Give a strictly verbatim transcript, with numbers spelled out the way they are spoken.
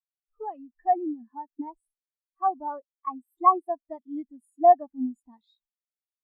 Who are you calling a hot mess? How about I slice off that little slug of a moustache?